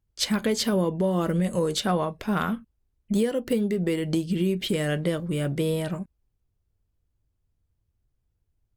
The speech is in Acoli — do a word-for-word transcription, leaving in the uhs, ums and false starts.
cake cawa aboro me o cawa apar, lyero piny bebedo digri piero adek wi abiro.